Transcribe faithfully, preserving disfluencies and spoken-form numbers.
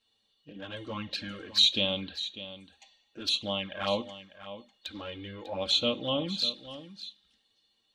And then I'm going to extend this line out to my new offset lines.